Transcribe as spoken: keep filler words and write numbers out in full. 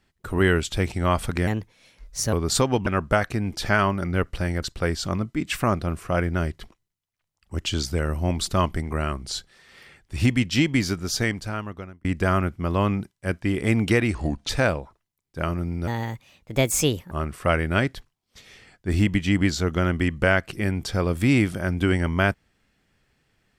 career is taking off again. So the Sobelband are back in town, and they're playing its place on the beachfront on Friday night, which is their home stomping grounds. The Heebie-Jeebies at the same time are going to be down at Melon at the Ein Gedi Hotel down in uh, uh, the Dead Sea on Friday night. The Heebie-Jeebies are going to be back in Tel Aviv and doing a mat